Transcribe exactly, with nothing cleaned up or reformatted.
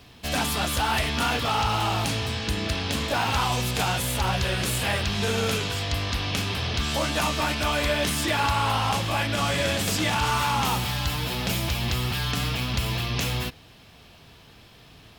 Das, was einmal war, darauf, dass alles endet. Und auf ein neues Jahr, auf ein neues Jahr.